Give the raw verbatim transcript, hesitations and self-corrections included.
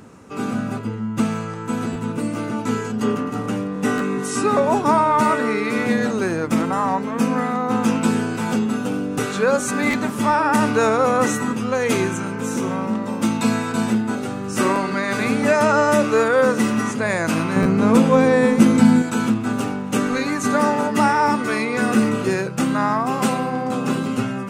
It's so hard here living on the run. Just need to find us the blazing sun. So many others standing in the way. Please don't remind me of getting on.